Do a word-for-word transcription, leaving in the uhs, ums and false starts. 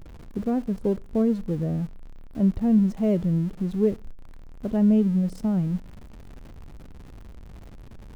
The driver thought boys were there, and turned his head and his whip, but I made him a sign.